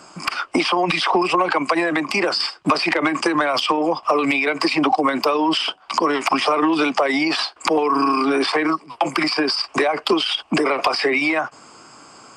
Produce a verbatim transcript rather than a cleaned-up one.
hizo un discurso, una campaña de mentiras. Básicamente amenazó a los migrantes indocumentados con expulsarlos del país por ser cómplices de actos de rapacería.